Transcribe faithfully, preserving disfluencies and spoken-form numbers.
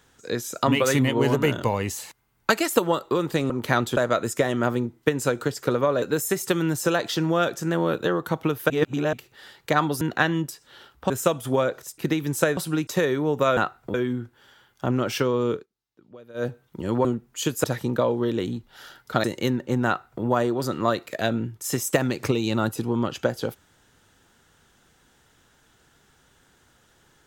It's unbelievable. Mixing it with the big it? boys. I guess the one, one thing I'm counter about this game, having been so critical of Ole, the system and the selection worked, and there were there were a couple of leg gambles, and, and the subs worked. Could even say possibly two, although that, I'm not sure whether you know one should say attacking goal really kind of in in that way. It wasn't like um, systemically United were much better.